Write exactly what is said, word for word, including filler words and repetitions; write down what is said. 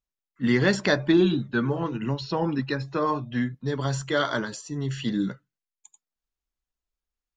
Les rescapés demandent l'ensemble des castors du Nebraska à la cinéphilie.